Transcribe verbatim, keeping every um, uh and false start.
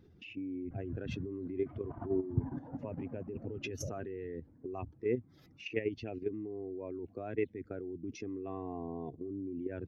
și a intrat și domnul director cu fabrica de procesare lapte și aici avem o alocare pe care o ducem la un miliard